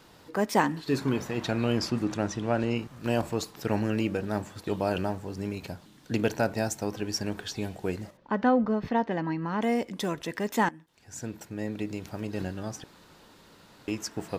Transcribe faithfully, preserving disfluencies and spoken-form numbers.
Cățean. Știți cum este aici, noi în sudul Transilvaniei, noi am fost români liberi, n-am fost iobari, n-am fost nimica. Libertatea asta o trebuie să ne o câștigăm cu ele. Adaugă fratele mai mare, George Cățean. Sunt membri din familiile noastre, cu